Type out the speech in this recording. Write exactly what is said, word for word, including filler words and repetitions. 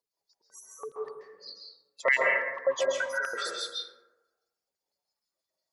Try to quench my thirst.